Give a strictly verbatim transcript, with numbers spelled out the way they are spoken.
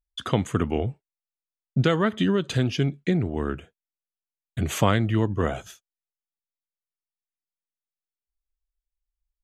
comfortable, direct your attention inward and find your breath.